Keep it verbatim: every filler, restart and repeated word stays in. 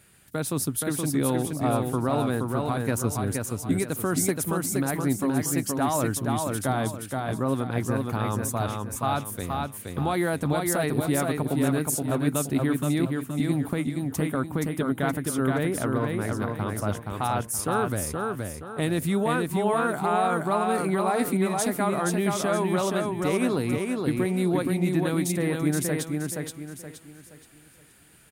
Special subscription, Special subscription deal, deal uh, for relevant uh, for, for podcast listeners. listeners. You can get the first six months of the magazine for only six dollars when you subscribe at relevant magazine dot com slash podfan. And while you're at the website, if you have a couple minutes, uh, we'd love to hear from you. You can quick, you can take our quick demographic survey at relevant magazine dot com slash podsurvey. And if you want more uh, relevant in your life, you need to check out our new show, Relevant Daily. We bring you what you need to know each day at the intersection.